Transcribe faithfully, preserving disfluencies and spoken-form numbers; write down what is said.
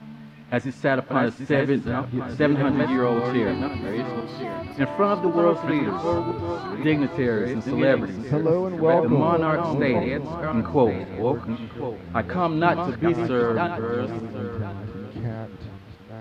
as he sat upon a seven hundred year old chair in front of the world's leaders, dignitaries, and celebrities. Hello and welcome. The monarch stated, and quote, I come not to be served,